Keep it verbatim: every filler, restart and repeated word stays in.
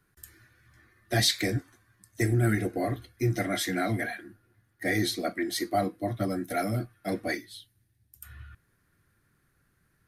Tashkent té un aeroport internacional gran, que és la principal porta d'entrada al país.